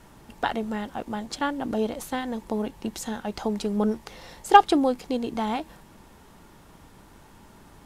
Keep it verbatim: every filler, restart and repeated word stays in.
bạ để màn ở bàn chăn là bay rẽ xa nâng bông rịnh tiếp xa ở thông trường môn sắp cho môi khi đi đáy